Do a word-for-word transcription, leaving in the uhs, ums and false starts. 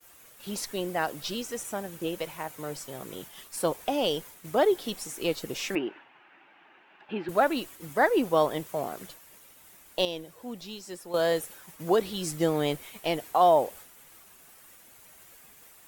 He screamed out, "Jesus, Son of David, have mercy on me." So A, Buddy keeps his ear to the street. He's very, very well informed in who Jesus was, what he's doing, and oh,